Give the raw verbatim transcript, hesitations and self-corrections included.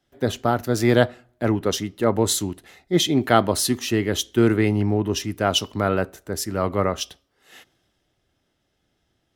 Kettes pártvezére elutasítja a bosszút, és inkább a szükséges törvényi módosítások mellett teszi le a garast.